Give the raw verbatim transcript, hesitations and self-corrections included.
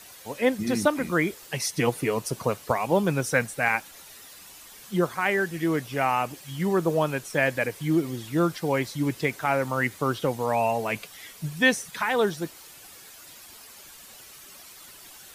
And mm-hmm. to some degree, I still feel it's a Cliff problem in the sense that you're hired to do a job. You were the one that said that if you it was your choice, you would take Kyler Murray first overall. Like this, Kyler's the